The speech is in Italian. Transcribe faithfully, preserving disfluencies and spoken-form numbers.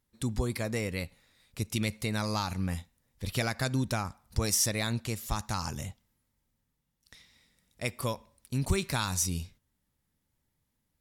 tu puoi cadere che ti mette in allarme, perché la caduta può essere anche fatale. Ecco, in quei casi